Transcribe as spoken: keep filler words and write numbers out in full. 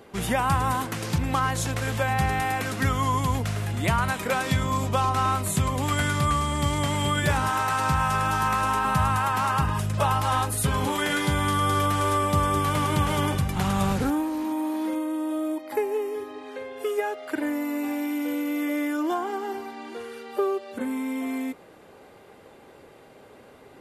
Я майже тебе люблю, я на краю балансую, я балансую, а руки, як крила у при...